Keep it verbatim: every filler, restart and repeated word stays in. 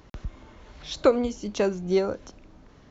что мне сейчас делать